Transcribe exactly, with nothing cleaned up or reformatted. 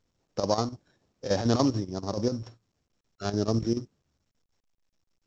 طبعا هاني رمزي، يا نهار ابيض، هاني رمزي